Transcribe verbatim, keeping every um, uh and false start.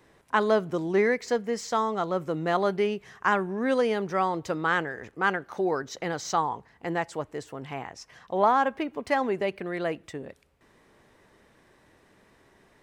I love the lyrics of this song. I love the melody. I really am drawn to minor, minor chords in a song, and that's what this one has. A lot of people tell me they can relate to it.